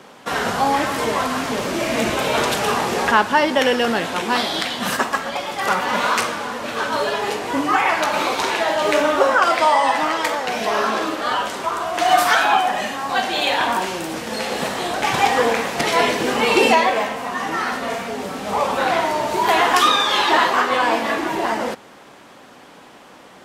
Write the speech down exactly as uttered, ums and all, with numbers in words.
ขาไพ่เดินเร็วๆหน่อยขาไพ่คุณแม่บอกคุณหาบอกมากเลยว่าดีอ่ะพี่แจ๊ค